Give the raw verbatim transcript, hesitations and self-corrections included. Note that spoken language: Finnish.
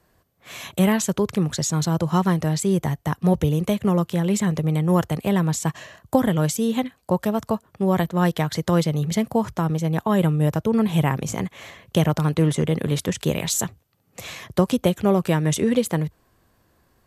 Eräässä tutkimuksessa on saatu havaintoja siitä, että mobiilin teknologian lisääntyminen nuorten elämässä korreloi siihen, kokevatko nuoret vaikeaksi toisen ihmisen kohtaamisen ja aidon myötätunnon heräämisen, kerrotaan Tylsyyden ylistyskirjassa. Toki teknologia on myös yhdistänyt